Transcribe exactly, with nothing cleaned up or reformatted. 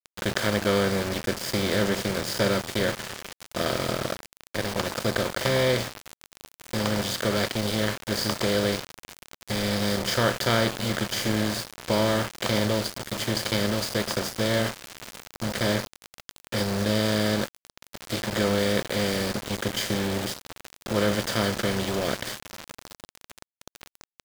You could kind of go in and you could see everything that's set up here. Uh, and I'm going to click OK. And I'm going to just go back in here. This is daily. And then chart type, you could choose bar, candles. You could choose candlesticks, that's there. Okay. And then you could go in and you could choose whatever time frame you want.